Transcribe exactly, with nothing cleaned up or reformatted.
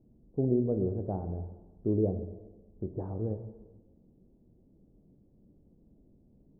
พรุ่งนี้วันหยุดราชการนะดูเรียนหยุดยาวด้วย